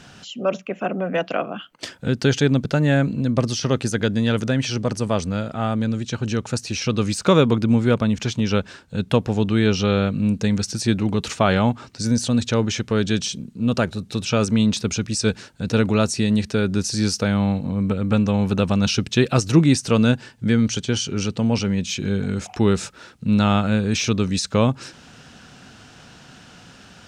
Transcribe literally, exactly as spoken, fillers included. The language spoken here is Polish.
morskie farmy wiatrowe. To jeszcze jedno pytanie, bardzo szerokie zagadnienie, ale wydaje mi się, że bardzo ważne, a mianowicie chodzi o kwestie środowiskowe, bo gdy mówiła pani wcześniej, że to powoduje, że te inwestycje długo trwają, to z jednej strony chciałoby się powiedzieć, no tak, to, to trzeba zmienić te przepisy, te regulacje, niech te decyzje zostają, b- będą wydawane szybciej, a z drugiej strony wiemy przecież, że to może mieć wpływ na środowisko.